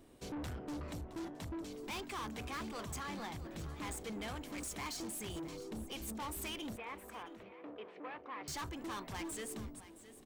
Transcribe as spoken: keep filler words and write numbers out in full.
Bangkok, the capital of Thailand, has been known for its fashion scene, its pulsating dance club, its world-class shopping complexes,